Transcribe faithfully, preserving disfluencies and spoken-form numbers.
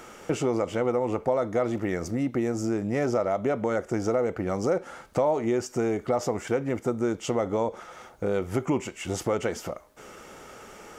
Już do zacznienia wiadomo, że Polak gardzi pieniędzmi i pieniędzy nie zarabia, bo jak ktoś zarabia pieniądze, to jest klasą średnią, wtedy trzeba go wykluczyć ze społeczeństwa.